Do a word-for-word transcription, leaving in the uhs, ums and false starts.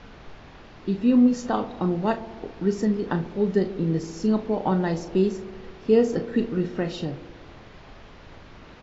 If you missed out on what recently unfolded in the Singapore online space, here's a quick refresher.